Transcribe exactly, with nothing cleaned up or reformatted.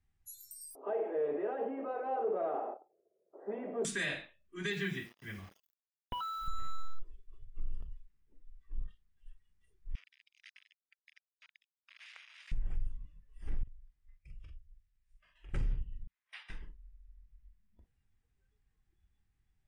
はい、えー、デラヒーバーガードからスイープして腕十字決めます。